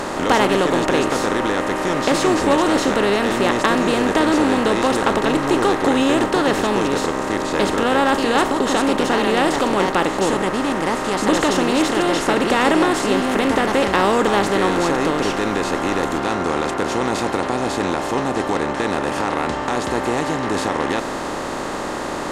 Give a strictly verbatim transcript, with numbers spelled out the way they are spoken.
para que lo compréis. Es un juego de supervivencia ambientado en un mundo post-apocalíptico cubierto de zombies. Explora la ciudad usando tus habilidades como el parkour. Busca suministros, fabrica armas y enfréntate a hordas de no muertos. Pretende seguir ayudando a las personas atrapadas en la zona de cuarentena de Harran hasta que hayan desarrollado